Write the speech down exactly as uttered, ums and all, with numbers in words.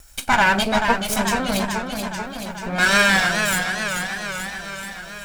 Parado, me aconselho muito, mas